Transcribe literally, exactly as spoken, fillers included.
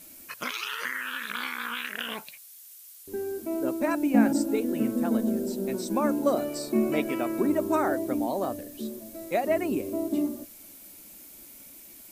The Papillon's stately intelligence and smart looks make it a breed apart from all others, at any age.